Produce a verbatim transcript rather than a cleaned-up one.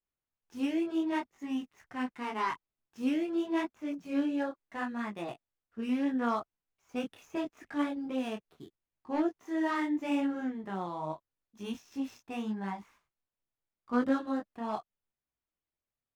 じゅうにがついつかからじゅうにがつじゅうよっかまで冬の積雪寒冷期交通安全運動を実施しています。子どもと